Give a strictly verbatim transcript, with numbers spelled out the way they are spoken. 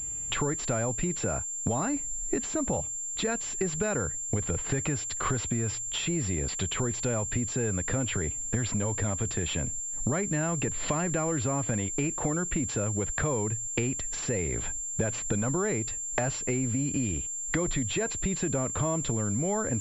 Detroit-style pizza. Why? It's simple. Jets is better. With the thickest, crispiest, cheesiest Detroit-style pizza in the country, there's no competition. Right now, get five dollars off any eight-corner pizza with code eight save. That's the number eight, S A V E. Go to jets pizza dot com to learn more and